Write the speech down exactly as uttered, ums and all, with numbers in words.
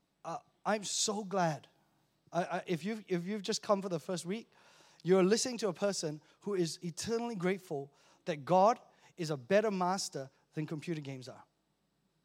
uh, I'm so glad. I, I, if you've, if you've just come for the first week, you're listening to a person who is eternally grateful that God is a better master than computer games are.